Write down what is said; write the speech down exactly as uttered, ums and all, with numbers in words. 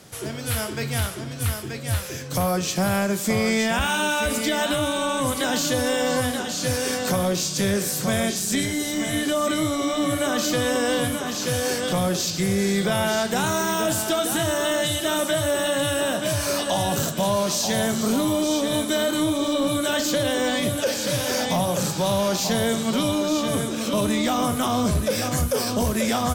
نمیدونم بگم نمیدونم بگم کاش حرفی از گلو نشه، کاش جسمت زیر و رو نشه، کاش کی بعد از تو زینبه آخ باشم رو به رو نشه، آخ باشم رو اوریانا اوریانا